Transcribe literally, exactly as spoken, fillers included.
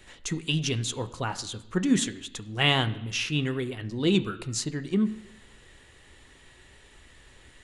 to agents or classes of producers, to land, machinery, and labor considered imp